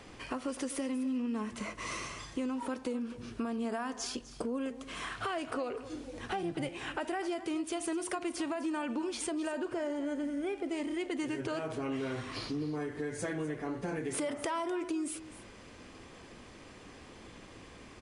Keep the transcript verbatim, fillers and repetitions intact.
A fost o seară minunată. E un om foarte manierat și cult. Hai, Col, hai repede, atrage atenția să nu scape ceva din album și să mi-l aducă repede, repede de tot. Da, doamnă, numai că Simon e cam tare de... Sertarul din...